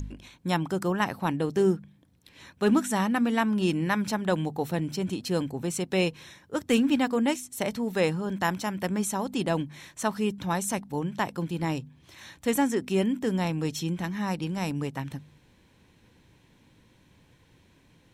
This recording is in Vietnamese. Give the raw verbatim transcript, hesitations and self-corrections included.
nhằm cơ cấu lại khoản đầu tư. Với mức giá năm mươi lăm nghìn năm trăm đồng một cổ phần trên thị trường của vê xê pê, ước tính Vinaconex sẽ thu về hơn tám trăm tám mươi sáu tỷ đồng sau khi thoái sạch vốn tại công ty này. Thời gian dự kiến từ ngày mười chín tháng hai đến ngày mười tám tháng